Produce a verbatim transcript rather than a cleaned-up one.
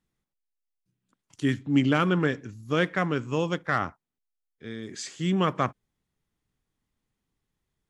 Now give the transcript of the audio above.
και μιλάνε με δέκα με δώδεκα ε, σχήματα